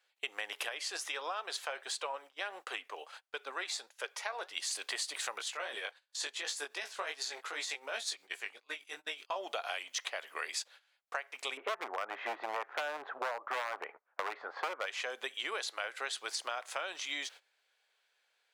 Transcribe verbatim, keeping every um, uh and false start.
In many cases, the alarm is focused on young people, but the recent fatality statistics from Australia suggest the death rate is increasing most significantly in the older age categories. Practically everyone is using their phones while driving. A recent survey showed that U S motorists with smartphones use